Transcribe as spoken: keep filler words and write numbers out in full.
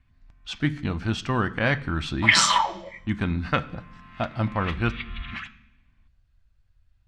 Speaking of historic accuracy, you can... I'm part of history.